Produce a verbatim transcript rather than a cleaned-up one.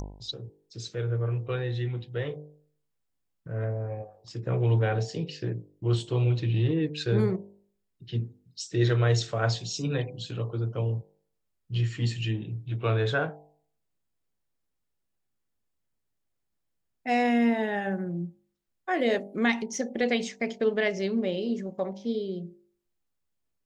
essas férias agora eu não planejei muito bem. É, você tem algum lugar assim que você gostou muito de ir, pra você, Hum. que esteja mais fácil assim, né? Que não seja uma coisa tão difícil de, de planejar? É, olha, mas você pretende ficar aqui pelo Brasil mesmo? Como que.